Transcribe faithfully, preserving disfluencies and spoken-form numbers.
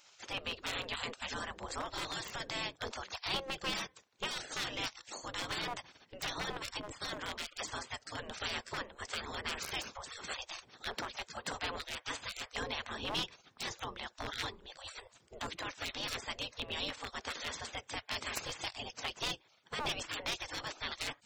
خدای بیگ بنگ هند فشار بزرگ آغاز شده آنطور که عین میگوید یا خالق خداوند جهان و انسان را به احساس کن فیکون و تنها در شش روز آفریده آنطور که کتب مقدس ادیان ابراهیمی از جمله قرآن میگویند. دکتر فقیه اسدی کیمیایی فوق تخصص طب تشخیص الکتریکی و نویسنده کتاب خلقت